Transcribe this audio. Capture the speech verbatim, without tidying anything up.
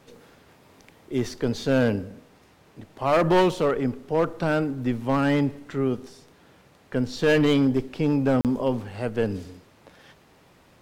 is concerned. The parables are important divine truths concerning the kingdom of heaven.